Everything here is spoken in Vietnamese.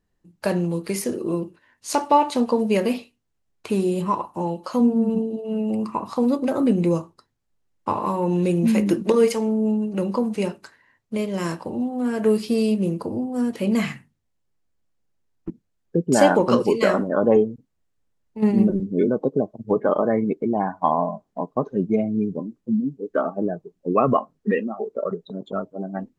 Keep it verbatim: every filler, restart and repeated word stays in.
cần một cái sự support trong công việc ấy thì họ không họ không giúp đỡ mình được. Họ mình Ừ. phải tự bơi trong đống công việc, nên là cũng đôi khi mình cũng thấy nản. Tức Sếp là của không cậu hỗ thế trợ nào? này ở đây, Ừ. mình hiểu là tức là không hỗ trợ ở đây nghĩa là họ họ có thời gian nhưng vẫn không muốn hỗ trợ, hay là họ quá bận để mà hỗ trợ được cho cho cho Lan Anh.